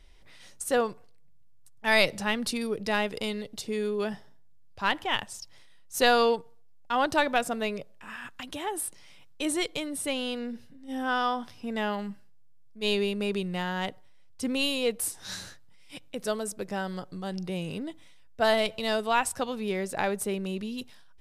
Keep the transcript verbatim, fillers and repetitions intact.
So, all right, time to dive into podcast. So I want to talk about something, I guess, is it insane? No, you know, maybe, maybe not. To me, it's, it's almost become mundane, but you know, the last couple of years, I would say maybe